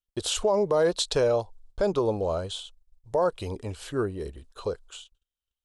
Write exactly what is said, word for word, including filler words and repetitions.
It swung by its tail, pendulum-wise, barking infuriated clicks.